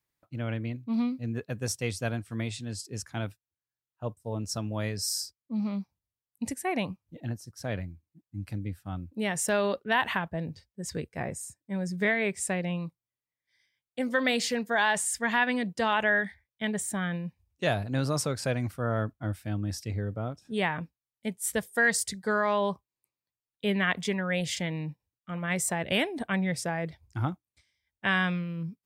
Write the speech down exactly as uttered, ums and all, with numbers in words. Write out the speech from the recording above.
You know what I mean? Mm-hmm. In the, at this stage, that information is is kind of helpful in some ways. Mm-hmm. It's exciting. And it's exciting and can be fun. Yeah. So that happened this week, guys. It was very exciting information for us. We're having a daughter and a son. Yeah. And it was also exciting for our, our families to hear about. Yeah. It's the first girl in that generation on my side and on your side. Uh-huh. Um,